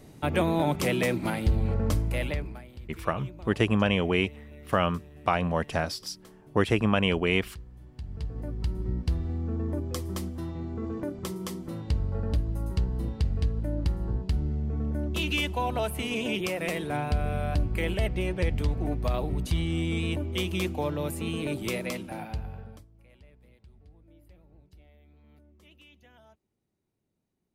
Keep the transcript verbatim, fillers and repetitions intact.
From we're taking money away from buying more tests. We're taking money away f- kolosi yerela kele debe dugu bauchi igi kolosi yerela